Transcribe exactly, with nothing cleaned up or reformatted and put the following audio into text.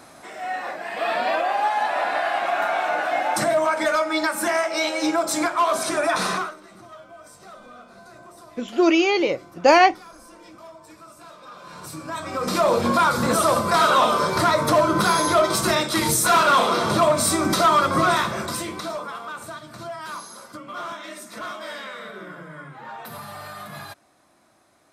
手を挙げろみんな全員命が惜しけりゃСдурели, да?